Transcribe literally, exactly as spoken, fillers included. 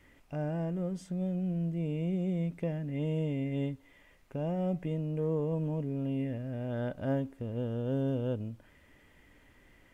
alusngundikane kapindo mulyakaken